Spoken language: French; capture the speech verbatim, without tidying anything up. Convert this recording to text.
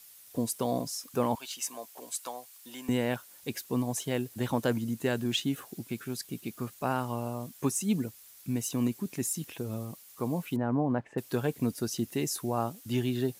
constance, dans l'enrichissement constant, linéaire, exponentiel, des rentabilités à deux chiffres ou quelque chose qui est quelque part euh, possible. Mais si on écoute les cycles, euh, comment finalement on accepterait que notre société soit dirigée